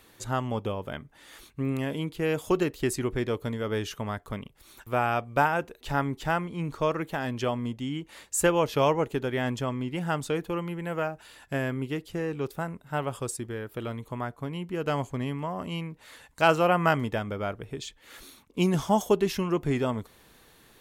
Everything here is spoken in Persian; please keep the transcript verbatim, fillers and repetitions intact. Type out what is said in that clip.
هم مداوم. اینکه خودت کسی رو پیدا کنی و بهش کمک کنی و بعد کم کم این کار رو که انجام میدی، سه بار چهار بار که داری انجام میدی، همسایه تو رو میبینه و میگه که لطفاً هر وقت خواستی به فلانی کمک کنی بیا دم خونه ما، این غذا رو من میدم ببر بهش. اینها خودشون رو پیدا میکنه.